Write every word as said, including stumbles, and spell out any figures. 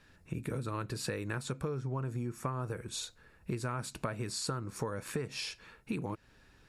He goes on to say, now suppose one of you fathers is asked by his son for a fish. He won't